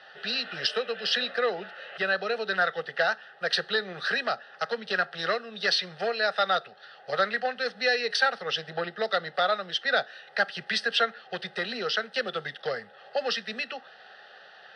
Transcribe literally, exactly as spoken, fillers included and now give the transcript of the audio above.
Ποιεί του ιστότοπου Silk Road για να εμπορεύονται ναρκωτικά, να ξεπλένουν χρήμα, ακόμη και να πληρώνουν για συμβόλαια θανάτου. Όταν λοιπόν το εφ μπι άι εξάρθρωσε την πολυπλόκαμη παράνομη σπήρα, κάποιοι πίστεψαν ότι τελείωσαν και με το bitcoin. Όμως η τιμή του